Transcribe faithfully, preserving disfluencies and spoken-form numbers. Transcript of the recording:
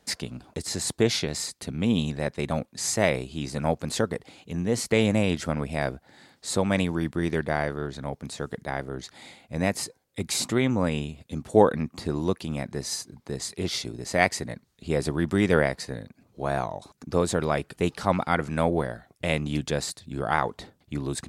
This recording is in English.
asking. It's suspicious to me that they don't say he's an open circuit. In this day and age when we have so many rebreather divers and open circuit divers, and that's extremely important to looking at this this issue, this accident. He has a rebreather accident. Well, those are like, they come out of nowhere and you just, you're out. You lose